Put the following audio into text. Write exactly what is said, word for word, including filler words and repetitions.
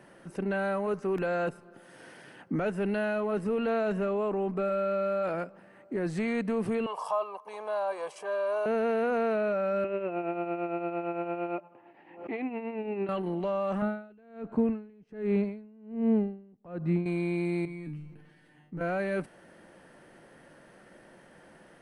مثنى وثلاث مثنى وثلاث ورباع يزيد في الخلق ما يشاء إن الله على كل شيء قدير. ما يفتح